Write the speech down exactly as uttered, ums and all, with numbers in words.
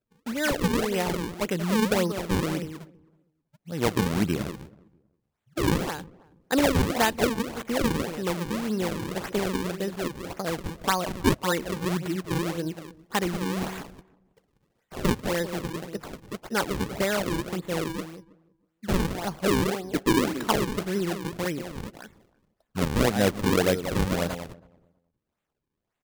You're really, um, like a nouveau food. Like open media. Yeah. I mean, that is good, you know, being a stand in the business as far as how it's different as we do things and how to use comparisons. It's, it's not necessarily comparing a whole college degree with degrees. I think that's really like